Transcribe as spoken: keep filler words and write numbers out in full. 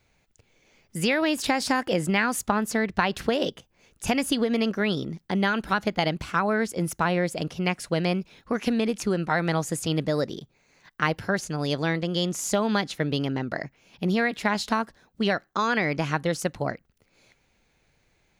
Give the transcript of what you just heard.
Zero Waste Trash Talk is now sponsored by Twig, Tennessee Women in Green, a nonprofit that empowers, inspires, and connects women who are committed to environmental sustainability. I personally have learned and gained so much from being a member, and here at Trash Talk, we are honored to have their support.